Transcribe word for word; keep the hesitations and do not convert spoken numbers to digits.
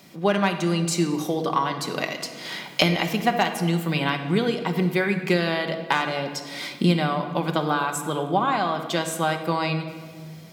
what am I doing to hold on to it? And I think that that's new for me. And I'm really, I've been very good at it, you know, over the last little while of just like going,